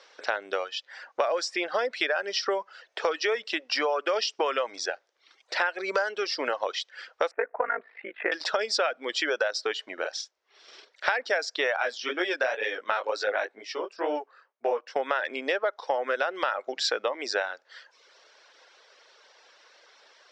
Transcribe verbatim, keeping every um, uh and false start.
تن داشت و آستین‌های پیرهنش رو تا جایی که جا داشت بالا می‌زد. تقریباً تا شونه هاش و فکر کنم سی چل تایی ساعت مچی به دستاش می‌بست. هر کس که از جلوی در مغازه رد می‌شد رو با طمأنینه و کاملاً معقول صدا می‌زد